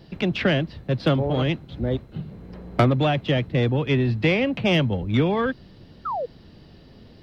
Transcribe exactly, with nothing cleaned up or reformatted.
and Trent at some Four. point Snake. on the blackjack table. It is Dan Campbell. Your